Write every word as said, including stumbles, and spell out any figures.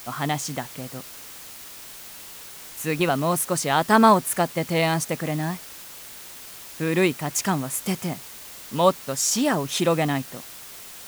の話だけど、次はもう少し頭を使って提案してくれない？古い価値観は捨てて、もっと視野を広げないと。